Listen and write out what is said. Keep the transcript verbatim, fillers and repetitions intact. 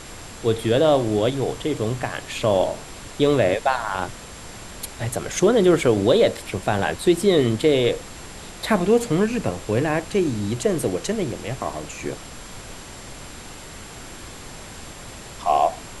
我觉得我有这种感受，因为吧，哎，怎么说呢？就是我也挺犯懒，最近这差不多从日本回来这一阵子，我真的也没好好学。好。